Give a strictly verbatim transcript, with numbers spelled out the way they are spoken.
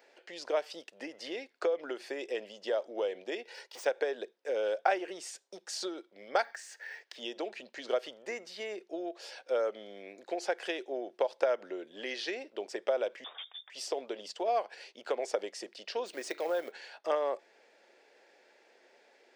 puce graphique dédiée, comme le fait Nvidia ou A M D, qui s'appelle euh, Iris X E Max, qui est donc une puce graphique dédiée au, euh, consacrée aux portables légers. Donc c'est pas la puce puissante de l'histoire. Il commence avec ces petites choses, mais c'est quand même un